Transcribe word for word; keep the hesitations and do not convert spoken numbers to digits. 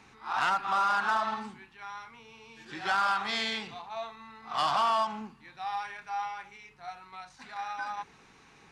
आत्मानं सृजामि अहं यदा यदा हि धर्मस्य